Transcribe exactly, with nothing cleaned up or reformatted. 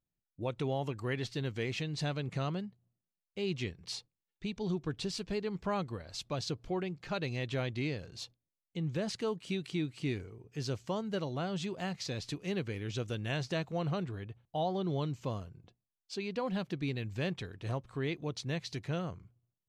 What do all the greatest innovations have in common? Agents, people who participate in progress by supporting cutting-edge ideas. Invesco Q Q Q is a fund that allows you access to innovators of the NASDAQ one hundred all in one fund, so you don't have to be an inventor to help create what's next to come.